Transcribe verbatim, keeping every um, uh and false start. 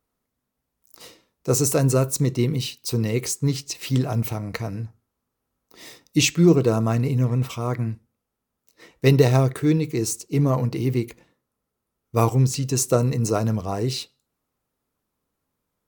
Das ist ein Satz, mit dem ich zunächst nicht viel anfangen kann. Ich spüre da meine inneren Fragen. Wenn der Herr König ist, immer und ewig, warum sieht es dann in seinem Reich